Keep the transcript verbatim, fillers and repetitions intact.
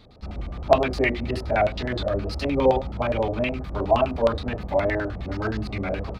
Public safety dispatchers are the single vital link for law enforcement, fire, and emergency medical